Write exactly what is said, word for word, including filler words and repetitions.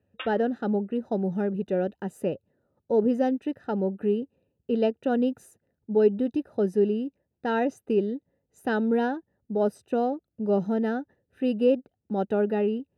উৎপাদন সামগ্ৰীসমূহৰ ভিতৰত আছে অভিযান্ত্ৰিক সামগ্ৰী, ইলেক্ট্ৰনিক্স, বৈদ্যুতিক সঁজুলি, তাঁৰ ষ্টীল, চামৰা, বস্ত্ৰ, গহনা, ফ্ৰিগেট, মটৰগাড়ী